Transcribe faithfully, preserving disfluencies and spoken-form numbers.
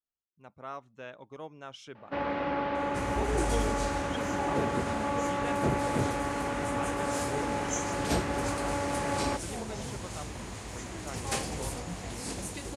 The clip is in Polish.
naprawdę ogromna szyba. Nie mogę niczego tam powiedzieć.